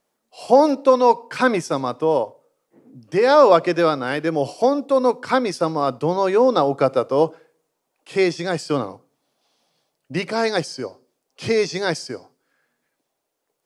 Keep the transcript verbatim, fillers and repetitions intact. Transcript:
本当の神様と出会うわけではない。でも本当の神様はどのようなお方と啓示が必要なの。理解が必要。啓示が必要。